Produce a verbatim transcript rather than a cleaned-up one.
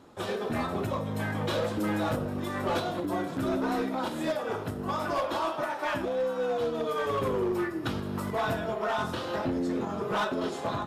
Chega pra contar, eu te cuidado. Prova do bonde todo aí, parceiro. Mandou mal pra cá. Vai no braço, tá me tirando pra dois fatos.